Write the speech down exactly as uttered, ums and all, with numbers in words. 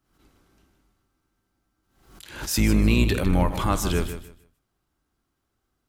So you need a more positive